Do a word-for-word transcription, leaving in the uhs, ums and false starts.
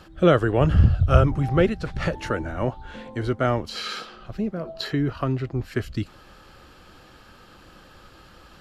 Hello everyone, um, we've made it to Petra now. It was about, I think about two hundred fifty